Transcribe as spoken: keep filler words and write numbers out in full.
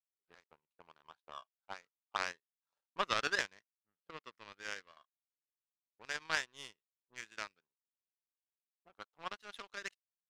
出会いにしてもらいました。はい。はい。まずあれだよね。翔太との出会いは、ごねんまえにニュージーランドに、なんか友達の紹介で